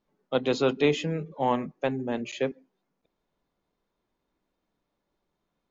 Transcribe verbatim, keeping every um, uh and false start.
A dissertation on penmanship.